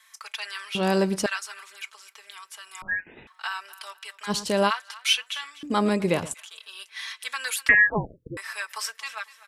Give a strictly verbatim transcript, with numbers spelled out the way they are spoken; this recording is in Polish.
zaskoczeniem, że Lewica Razem również pozytywnie oceniał um, to piętnaście lat, przy czym mamy gwiazdki. I nie będę już tych pozytywach